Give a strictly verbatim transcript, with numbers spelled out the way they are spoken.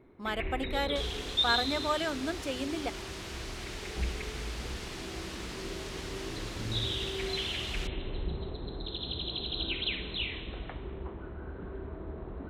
മരപ്പണിക്കാര് പറഞ്ഞ പോലെ ഒന്നും ചെയ്യുന്നില്ല.